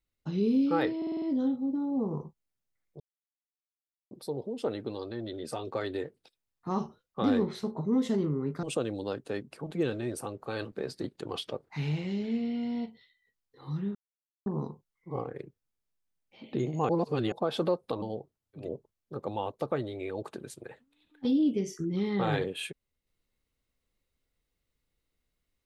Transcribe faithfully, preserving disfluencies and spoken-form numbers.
あ、はい。ええ、なるほど。その本社に行くのは年にに、さんかいで、あ、でも、はい。そっか、本社にも行か、本社にも大体、基本的には年にさんかいのペースで行ってました。へえ、なるほど。はい。へで、今、世の中に会社だったのも、なんかまあ、あったかい人間が多くてですね。え、いいですね。はい。